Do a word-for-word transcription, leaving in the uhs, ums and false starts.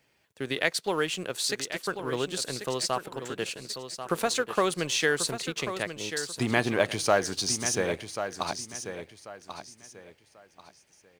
through the exploration of six different religious and philosophical traditions. Professor Crozman shares some teaching techniques. The imaginative exercise, which is to say,